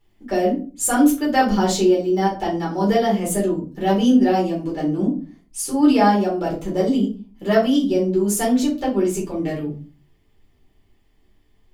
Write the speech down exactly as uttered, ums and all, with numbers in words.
ಕರ್ ಸಂಸ್ಕೃತ ಭಾಷೆಯಲ್ಲಿನ ತನ್ನ ಮೊದಲ ಹೆಸರು ರವೀಂದ್ರ ಎಂಬುದನ್ನು ಸೂರ್ಯ ಎಂಬರ್ಥದಲ್ಲಿ ರವಿ ಎಂದು ಸಂಕ್ಷಿಪ್ತಗೊಳಿಸಿಕೊಂಡರು.